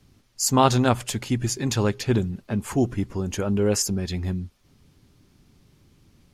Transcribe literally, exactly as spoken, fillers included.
Smart enough to keep his intellect hidden and fool people into underestimating him.